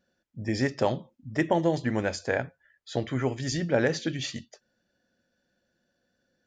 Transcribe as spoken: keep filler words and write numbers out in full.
Des étangs, dépendance du monastère, sont toujours visibles à l'est du site.